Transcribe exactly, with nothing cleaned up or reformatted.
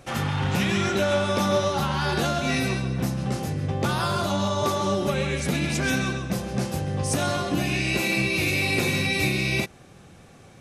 You know I love you, I'll always be true. So please